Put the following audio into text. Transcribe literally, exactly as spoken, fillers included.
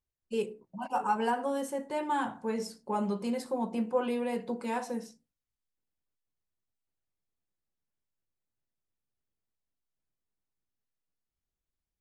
Y bueno, hablando de ese tema, pues cuando tienes como tiempo libre, ¿tú qué haces?